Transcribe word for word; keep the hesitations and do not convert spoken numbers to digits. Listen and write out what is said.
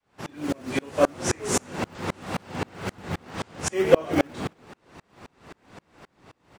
zero point six. Save document.